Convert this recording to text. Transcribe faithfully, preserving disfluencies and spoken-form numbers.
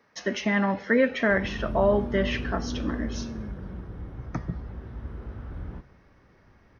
the channel free of charge to all Dish customers.